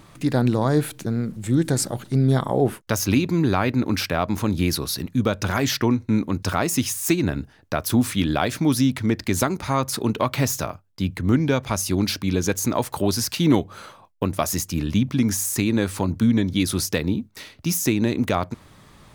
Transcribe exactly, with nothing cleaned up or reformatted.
die dann läuft, dann wühlt das auch in mir auf. Das Leben, Leiden und Sterben von Jesus in über drei Stunden und dreißig Szenen. Dazu viel Live-Musik mit Gesangparts und Orchester. Die Gmünder Passionsspiele setzen auf großes Kino. Und was ist die Lieblingsszene von Bühnen-Jesus Danny? Die Szene im Garten